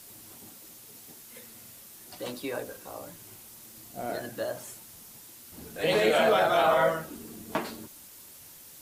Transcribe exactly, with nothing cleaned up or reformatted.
Thank you, iBetPower. All right. You're the best. Thank, Thank you, iBetPower.